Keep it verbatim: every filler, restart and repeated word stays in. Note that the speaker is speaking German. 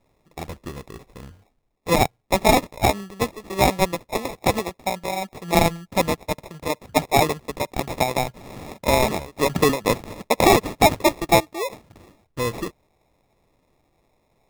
Ja, das heißt, ähm, du bist sozusagen, wenn das Ende des Pendants zu meinem Penetration-Job nach Styling für Jobanzeiger äh, die Empfehlung ist. Okay, was kriegst du dann durch?